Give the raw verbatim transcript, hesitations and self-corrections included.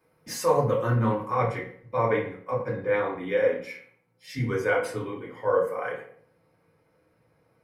He saw the unknown object bobbing up and down the edge. She was absolutely horrified.